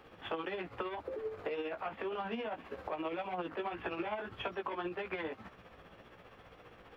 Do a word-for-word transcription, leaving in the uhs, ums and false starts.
sobre esto. Eh, hace unos días, cuando hablamos del tema del celular, yo te comenté que